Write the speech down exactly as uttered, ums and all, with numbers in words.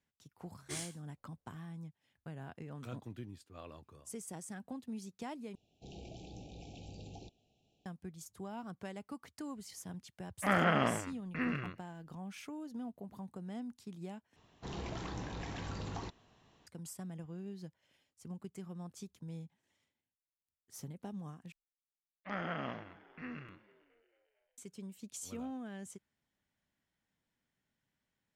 qui courrait dans la campagne. Voilà. Et on, Raconter on... une histoire, là encore. C'est ça, c'est un conte musical. Il y a un peu l'histoire, un peu à la Cocteau, parce que c'est un petit peu abstrait aussi, on n'y comprend pas grand-chose, mais on comprend quand même qu'il y a comme ça malheureuse. C'est mon côté romantique, mais ce n'est pas moi. C'est une fiction. Voilà. C'est...